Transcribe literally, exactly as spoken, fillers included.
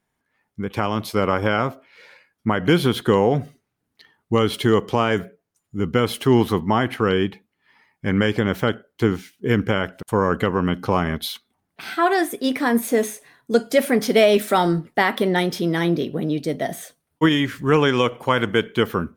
the talents that I have. My business goal was to apply the best tools of my trade and make an effective impact for our government clients. How does EconSys look different today from back in nineteen ninety when you did this? We really look quite a bit different.